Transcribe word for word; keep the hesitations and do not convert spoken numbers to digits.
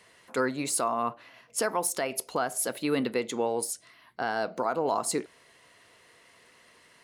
After you saw several states plus a few individuals uh, brought a lawsuit.